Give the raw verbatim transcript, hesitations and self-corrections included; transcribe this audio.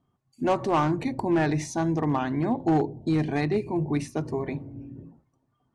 Noto anche come Alessandro Magno o "il re dei conquistatori".